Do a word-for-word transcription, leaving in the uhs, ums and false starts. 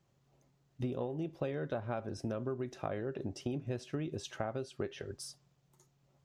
The only player to have his number retired in team history is Travis Richards.